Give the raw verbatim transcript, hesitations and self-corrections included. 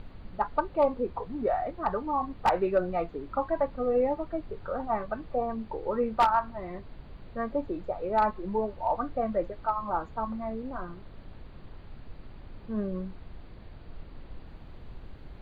Đặt bánh kem thì cũng dễ mà đúng không? Tại vì gần nhà chị có cái bakery á, có cái chị cửa hàng bánh kem của Rivan nè. Nên cái chị chạy ra chị mua một ổ bánh kem về cho con là xong ngay mà. Ừ.